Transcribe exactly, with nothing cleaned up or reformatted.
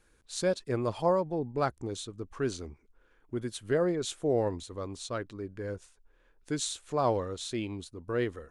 Set in the horrible blackness of the prison, with its various forms of unsightly death, this flower seems the braver.